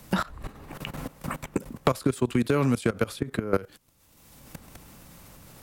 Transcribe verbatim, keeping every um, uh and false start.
Parce que sur Twitter, je me suis aperçu que